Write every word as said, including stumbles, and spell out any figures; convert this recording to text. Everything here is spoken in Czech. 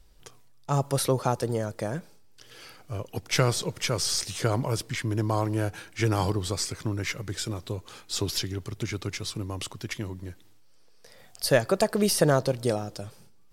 A posloucháte nějaké? Občas, občas slýchám, ale spíš minimálně, že náhodou zaslechnu, než abych se na to soustředil, protože to času nemám skutečně hodně. Co jako takový senátor děláte?